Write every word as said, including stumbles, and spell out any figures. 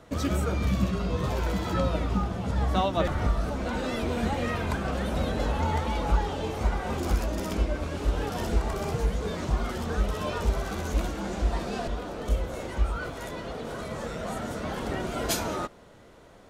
Çıksın. Sağ ol bak.